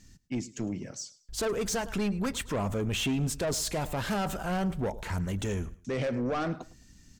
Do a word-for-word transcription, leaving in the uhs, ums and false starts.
is two years. So exactly which Bravo machines does SCAFA have and what can they do? They have one